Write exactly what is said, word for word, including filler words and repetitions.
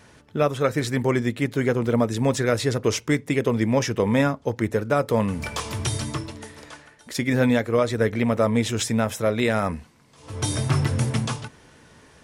Λάθος χαρακτήρισε την πολιτική του για τον τερματισμό της εργασίας από το σπίτι για τον δημόσιο τομέα, ο Πίτερ Ντάτον. Ξεκίνησαν οι ακροάσεις για τα εγκλήματα μίσους στην Αυστραλία.